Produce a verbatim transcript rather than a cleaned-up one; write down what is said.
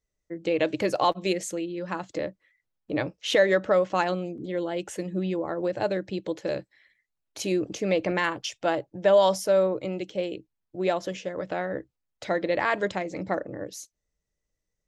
your data, because obviously you have to, you know, share your profile and your likes and who you are with other people to to to make a match. But they'll also indicate, we also share with our targeted advertising partners.